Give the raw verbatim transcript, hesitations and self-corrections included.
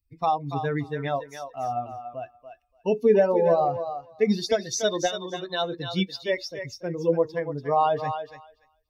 problems with everything else. Um, but hopefully that'll, uh, things are starting to settle down a little bit now that the Jeep's fixed. I can spend a little more time in the garage. I